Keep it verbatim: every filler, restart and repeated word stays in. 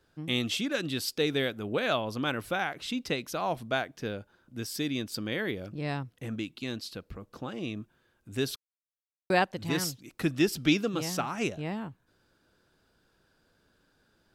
Mm-hmm. And she doesn't just stay there at the well. As a matter of fact, she takes off back to the city in Samaria yeah. and begins to proclaim this. Throughout the town. This, could this be the Messiah? Yeah. yeah.